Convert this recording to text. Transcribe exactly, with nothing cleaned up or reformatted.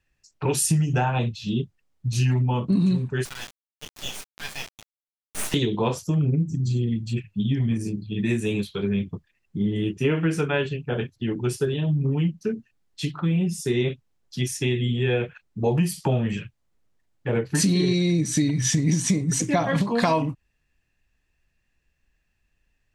proximidade de, uma, de um Uhum. personagem. Sei, eu gosto muito de, de filmes e de desenhos, por exemplo. E tem um personagem, cara, que eu gostaria muito de conhecer, que seria Bob Esponja. Cara, por quê? Sim, sim, sim, sim, sim. Porque Calma, marcou calma.